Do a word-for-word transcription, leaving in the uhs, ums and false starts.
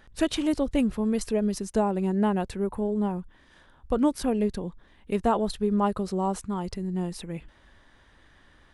Such a little thing for Mister and Missus Darling and Nana to recall now, but not so little if that was to be Michael's last night in the nursery.